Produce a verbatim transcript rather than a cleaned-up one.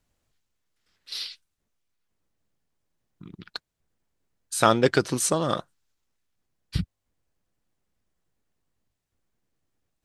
Sen de katılsana.